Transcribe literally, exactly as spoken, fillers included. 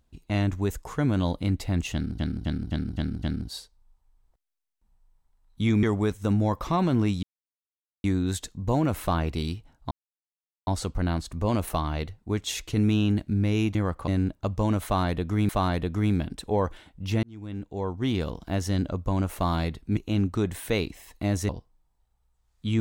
and with criminal intentions. You mirror with the more commonly used bona fide, also pronounced bona fide, which can mean made miracle in a bona fide agreement, or genuine or real, as in a bona fide in good faith, as in.